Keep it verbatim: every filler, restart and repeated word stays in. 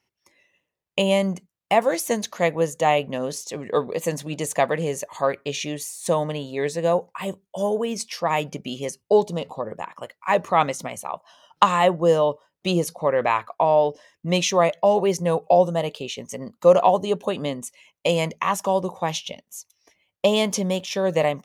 And ever since Craig was diagnosed, or, or since we discovered his heart issues so many years ago, I've always tried to be his ultimate quarterback. Like, I promised myself, I will be his quarterback. I'll make sure I always know all the medications and go to all the appointments and ask all the questions. And to make sure that I'm